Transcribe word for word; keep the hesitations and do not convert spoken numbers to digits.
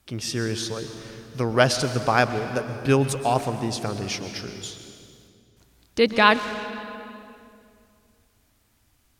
seriously the rest of the Bible that builds off of these foundational truths. Did God